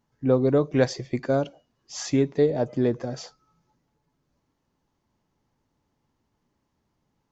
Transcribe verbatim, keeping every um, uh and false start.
Logró clasificar siete atletas.